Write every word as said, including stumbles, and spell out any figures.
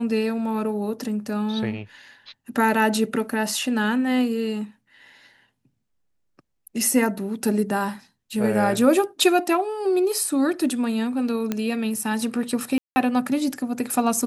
responder uma hora ou outra, então Sim. parar de procrastinar, né? E, e ser adulta, lidar de verdade. É. Hoje eu tive até um mini surto de manhã quando eu li a mensagem, porque eu fiquei, cara, eu não acredito que eu vou ter que falar